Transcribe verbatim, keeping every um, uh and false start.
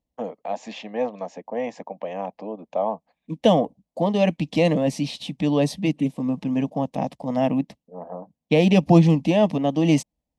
Hã, assistir mesmo na sequência, acompanhar tudo e tal? Então, quando eu era pequeno, eu assisti pelo SBT, foi o meu primeiro contato com Naruto. Aham. E aí depois de um tempo, na adolescência